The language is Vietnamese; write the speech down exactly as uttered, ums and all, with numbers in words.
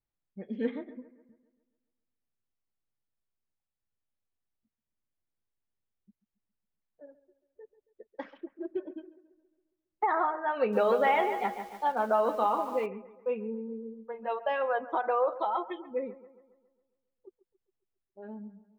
sao sao mình đố dễ thế nhỉ? Sao nó đố khó hơn mình? Mình mình đầu tiên mà nó đố khó hơn mình. Ừ.